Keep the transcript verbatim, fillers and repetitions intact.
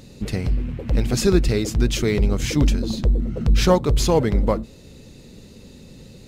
and facilitates the training of shooters. Shock absorbing but